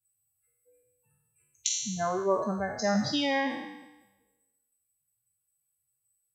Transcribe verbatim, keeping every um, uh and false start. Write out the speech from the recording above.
Now we will come back down here.